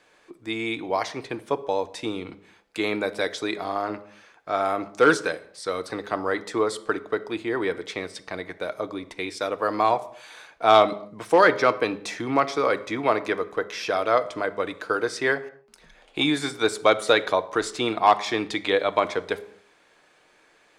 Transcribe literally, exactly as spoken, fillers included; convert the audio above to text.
the Washington football team game that's actually on um, Thursday. So it's going to come right to us pretty quickly here. We have a chance to kind of get that ugly taste out of our mouth. Um, before I jump in too much, though, I do want to give a quick shout out to my buddy Curtis here. He uses this website called Pristine Auction to get a bunch of different